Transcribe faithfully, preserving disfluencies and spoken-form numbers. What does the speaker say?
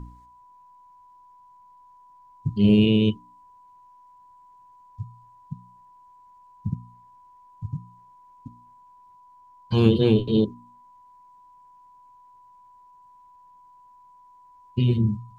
อืมอืมอืมอืมอืม